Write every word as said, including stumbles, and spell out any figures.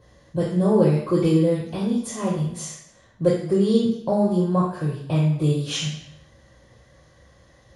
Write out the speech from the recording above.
But nowhere could they learn any tidings, but gleaned only mockery and derision.